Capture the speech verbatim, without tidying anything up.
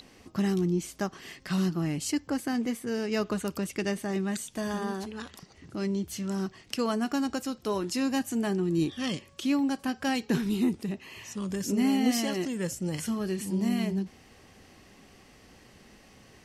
コラムニスト川越淑子さんです。ようこそお越しくださいました。こんにちは。こんにちは。今日はなかなかちょっとじゅうがつなのに、はい、気温が高いと見えて、そうですね、ね、蒸し暑いですね。そうですね、うん、